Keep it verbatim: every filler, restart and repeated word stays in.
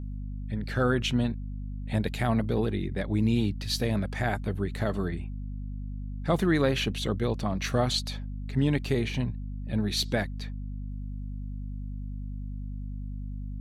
encouragement, and accountability that we need to stay on the path of recovery. Healthy relationships are built on trust, communication, and respect.